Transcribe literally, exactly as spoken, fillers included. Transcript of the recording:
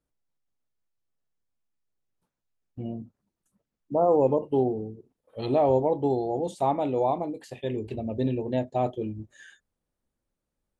مم. لا هو برضو لا هو برضو هو بص عمل هو عمل ميكس حلو كده ما بين الأغنية بتاعته